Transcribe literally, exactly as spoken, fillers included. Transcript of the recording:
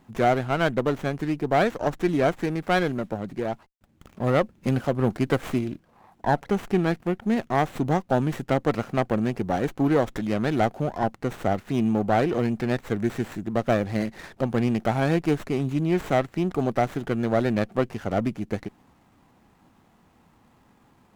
جارحانہ double century کے باعث آسٹریلیا سیمی فائنل میں پہنچ گیا۔ اور اب ان خبروں کی تفصیل۔ آپٹس کے نیٹ ورک میں آج صبح قومی سطح پر رکھنا پڑنے کے باعث پورے آسٹریلیا میں لاکھوں آپٹس صارفین موبائل اور انٹرنیٹ سروسز سے بغیر ہیں۔ کمپنی نے کہا ہے کہ اس کے انجینئر صارفین کو متاثر کرنے والے نیٹ ورک کی خرابی کی تحقیق